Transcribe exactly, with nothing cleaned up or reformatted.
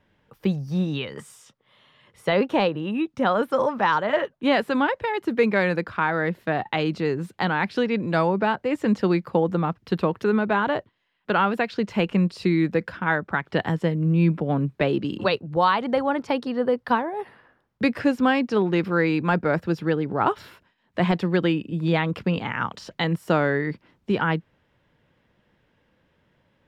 for years. So, Katie, tell us all about it. Yeah, so my parents have been going to the chiro for ages, and I actually didn't know about this until we called them up to talk to them about it. But I was actually taken to the chiropractor as a newborn baby. Wait, why did they want to take you to the chiro? Because my delivery, my birth was really rough. They had to really yank me out. And so the idea